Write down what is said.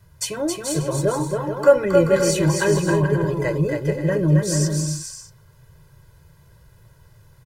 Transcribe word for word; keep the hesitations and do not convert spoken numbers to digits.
cependant, comme les versions allemandes et britanniques l'annoncent.